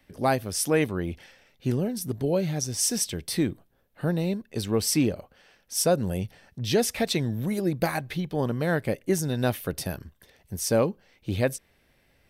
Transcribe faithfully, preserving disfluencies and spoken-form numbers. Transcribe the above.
life of slavery, he learns the boy has a sister too. Her name is Rocio. Suddenly, just catching really bad people in America isn't enough for Tim, and so he heads